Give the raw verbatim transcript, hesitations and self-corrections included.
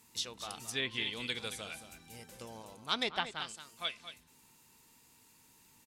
でしょうか。ぜひ呼んでください。えっと豆田さん。はい。